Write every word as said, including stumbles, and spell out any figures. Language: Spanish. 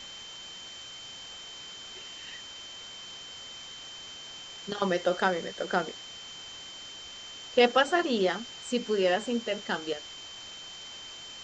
No, me toca a mí, me toca a mí. ¿Qué pasaría si pudieras intercambiar